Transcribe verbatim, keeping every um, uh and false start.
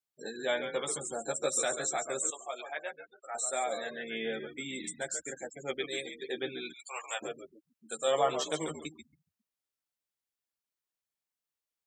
يعني انت بس هتفطر الساعه تسعة كده الصبح ولا حاجه على الساعه يعني في سناكس كده خفيفه بين ايه بين الفطار والغدا. انت طبعا مش هتاكل كتير